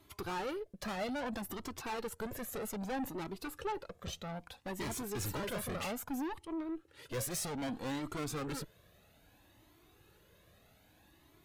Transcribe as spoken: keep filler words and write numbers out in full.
drei Teile und das dritte Teil, das günstigste ist umsonst. Und dann habe ich das Kleid abgestaubt, weil sie ja, hatte sich zwei Sachen ausgesucht und dann... Ja, es ist so, man äh, kann es ja ein bisschen...